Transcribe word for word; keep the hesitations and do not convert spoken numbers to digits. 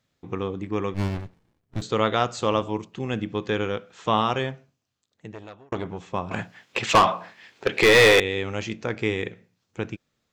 quello, di quello che questo ragazzo ha la fortuna di poter fare e del lavoro che può fare, che fa, perché è una città che praticamente